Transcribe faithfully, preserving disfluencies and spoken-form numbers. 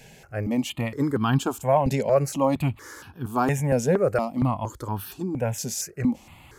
ein Mensch, der in Gemeinschaft war. Und die Ordensleute weisen ja selber da immer auch darauf hin, dass es im